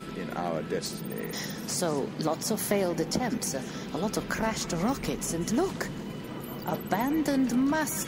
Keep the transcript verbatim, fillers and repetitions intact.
in our destiny. So, lots of failed attempts, a, a lot of crashed rockets, and look, abandoned mass